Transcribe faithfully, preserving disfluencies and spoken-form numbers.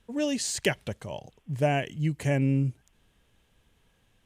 really skeptical that you can